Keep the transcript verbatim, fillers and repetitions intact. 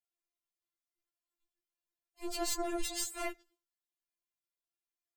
I just noticed that